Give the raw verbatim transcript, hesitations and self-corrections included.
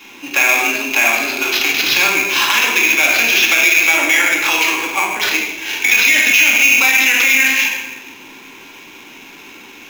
Thousands and thousands of those things to sell you. I don't think it's about censorship. I think it's about American cultural hypocrisy. Because here's the truth. These black entertainers,